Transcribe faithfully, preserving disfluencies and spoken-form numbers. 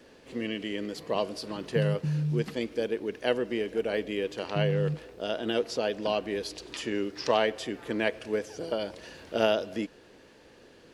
Community in this province of Ontario would think that it would ever be a good idea to hire uh, an outside lobbyist to try to connect with uh, uh, the